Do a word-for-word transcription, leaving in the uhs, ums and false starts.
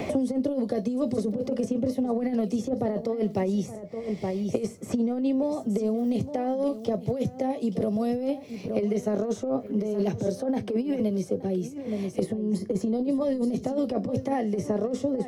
Es un centro educativo, por supuesto que siempre es una buena noticia para todo el país. Es sinónimo de un Estado que apuesta y promueve el desarrollo de las personas que viven en ese país. Es, un, es sinónimo de un Estado que apuesta al desarrollo de